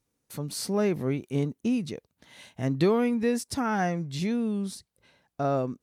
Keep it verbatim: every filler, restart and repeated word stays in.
from slavery in Egypt. And during this time, Jews um,